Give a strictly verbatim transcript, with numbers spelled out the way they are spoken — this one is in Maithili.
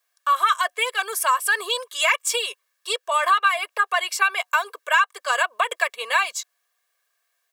अहाँ एतेक अनुशासनहीन किएक छी? की पढ़ब आ एकटा परीक्षामे अंक प्राप्त करब बड्ड कठिन अछि?